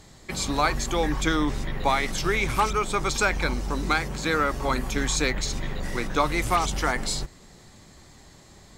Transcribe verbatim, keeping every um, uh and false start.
It's Lightstorm two by three hundredths of a second from Mach zero point two six with doggy fast tracks.